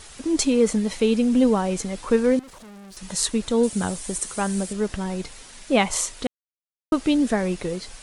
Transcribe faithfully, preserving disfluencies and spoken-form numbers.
Sudden tears in the fading blue eyes and a quiver in the corners of the sweet old mouth as the grandmother replied, "Yes, Jack would have been very good.